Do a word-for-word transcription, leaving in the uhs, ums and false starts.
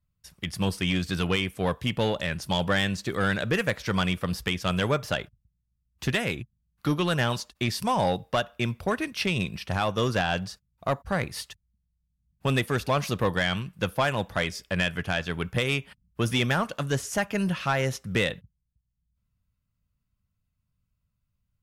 It's mostly used as a way for people and small brands to earn a bit of extra money from space on their website. Today, Google announced a small but important change to how those ads are priced. When they first launched the program, the final price an advertiser would pay was the amount of the second highest bid.